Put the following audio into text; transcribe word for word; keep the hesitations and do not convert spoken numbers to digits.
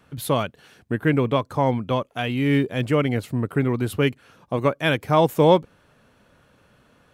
Website, mcrindle dot com dot a u. And joining us from McCrindle this week, I've got Anna Calthorpe.